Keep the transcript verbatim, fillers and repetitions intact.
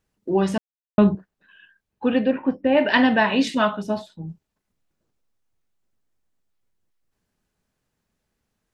وسراج، كل دول كتاب انا بعيش مع قصصهم.